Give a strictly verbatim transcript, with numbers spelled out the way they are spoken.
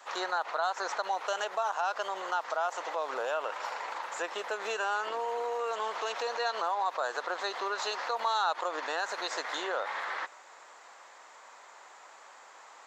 Aqui na praça, eles estão montando é barraca no, na praça do Paulela. Isso aqui tá virando, eu não tô entendendo não, rapaz. A prefeitura tinha que tomar providência com isso aqui, ó.